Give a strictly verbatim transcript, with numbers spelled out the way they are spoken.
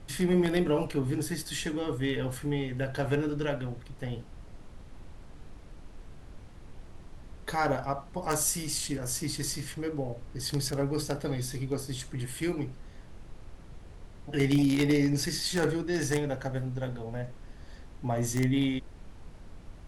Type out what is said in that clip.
Esse filme me lembra um que eu vi, não sei se tu chegou a ver, é o filme da Caverna do Dragão que tem. Cara, a- assiste, assiste, esse filme é bom. Esse filme você vai gostar também. Você que gosta desse tipo de filme, ele, ele, não sei se você já viu o desenho da Caverna do Dragão, né? Mas ele